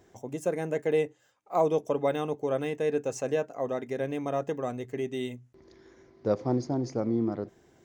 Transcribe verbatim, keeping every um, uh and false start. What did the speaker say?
خوږي څرګنده کړې او د قربانیانو کورنۍ ته یې د تسلیت او ډاډګیرنې مراتب وړاندې کړي دي. د افغانستان اسلامي امارت